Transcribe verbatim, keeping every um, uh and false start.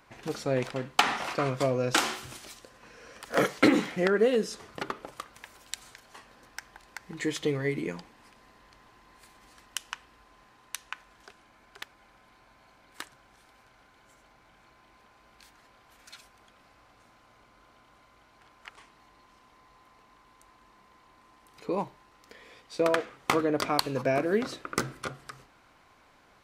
looks like we're done with all this. Here it is. Interesting radio. Cool. So we're going to pop in the batteries.